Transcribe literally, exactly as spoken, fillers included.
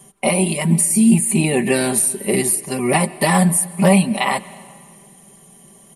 A M C Theatres is the Red Dance playing at?